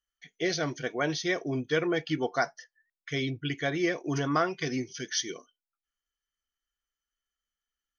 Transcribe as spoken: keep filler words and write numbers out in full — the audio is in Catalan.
És amb freqüència un terme equivocat, que implicaria una manca d'infecció.